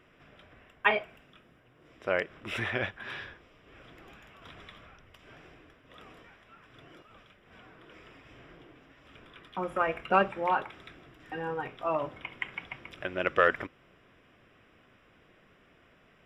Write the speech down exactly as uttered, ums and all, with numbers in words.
I... Sorry. I was like, dodge what? And I'm like, oh. And then a bird comes.